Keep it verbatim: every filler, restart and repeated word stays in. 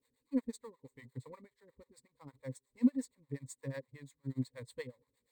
historical figures. I want to make sure I put this in context. Emmett is convinced that his ruse has failed.